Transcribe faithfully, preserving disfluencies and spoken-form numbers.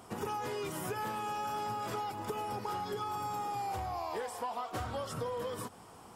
Traição, Tom Maior! Esse forró tá gostoso.